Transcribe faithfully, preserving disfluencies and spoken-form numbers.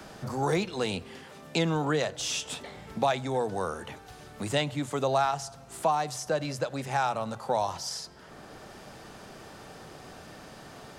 greatly enriched by your word. We thank you for the last five studies that we've had on the cross.